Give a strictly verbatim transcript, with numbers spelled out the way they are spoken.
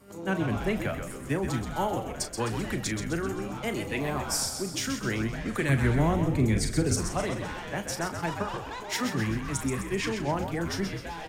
Not even think of. They'll do all of it, while you can do literally anything else. With TruGreen, you can have your lawn looking as good as a putting green. That's not hyperbole. TruGreen is the official lawn care treatment.